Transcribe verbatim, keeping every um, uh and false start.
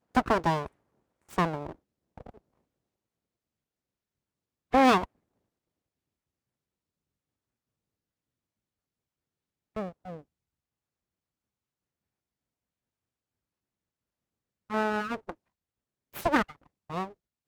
とかで、その、ね、うんうん。ああ、あと、ツバだね。